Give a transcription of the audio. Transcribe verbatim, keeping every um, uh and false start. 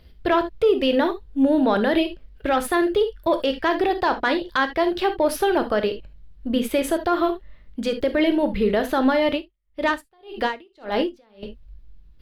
ପ୍ରତିଦିନ ମୁଁ ମନରେ ପ୍ରଶାନ୍ତି ଓ ଏକାଗ୍ରତା ପାଇଁ ଆକାଂକ୍ଷା ପୋଷଣ କରେ, ବିଶେଷତଃ ଯେତେବେଳେ ମୁଁ ଭିଡ଼ ସମୟରେ ରାସ୍ତାରେ ଗାଡ଼ି ଚଳାଇ ଯାଏ।